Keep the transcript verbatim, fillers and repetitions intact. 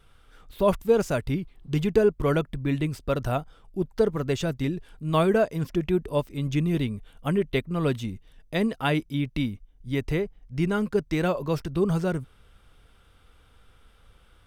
सॉफ्टवेअरसाठी digital product building स्पर्धा उत्तर प्रदेशातील नॉयडा इन्स्टिट्यूट ऑफ इंजिनिअरिंग आणि टेक्नॉलॉजी एनआयइटी येथे दिनांक तेरा ऑगस्ट दोन हजार